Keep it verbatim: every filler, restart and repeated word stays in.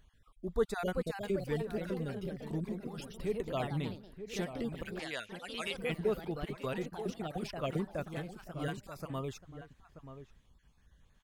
उपचारांमध्ये वेंट्रिकलमधील कृमिकोष थेट काढणे, शंटिंग प्रक्रिया आणि एंडोस्कोपीद्वारे कोश काढून टाकणे यांचा समावेश